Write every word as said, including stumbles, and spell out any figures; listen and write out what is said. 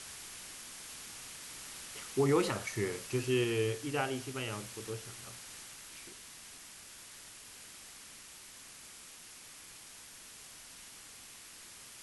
我有想去，就是意大利、西班牙，我都想要去。